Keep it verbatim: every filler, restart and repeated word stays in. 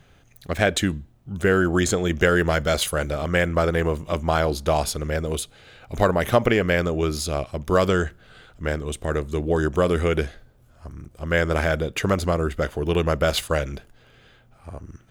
I've had to very recently bury my best friend, a man by the name of, of Miles Dawson, a man that was a part of my company, a man that was uh, a brother, a man that was part of the Warrior Brotherhood, um, a man that I had a tremendous amount of respect for, literally my best friend. Um,